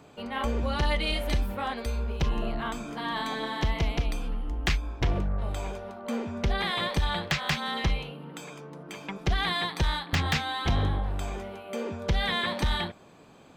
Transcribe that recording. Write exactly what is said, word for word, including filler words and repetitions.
Now what is in front of me? I'm blind. Oh, blind, blind, blind.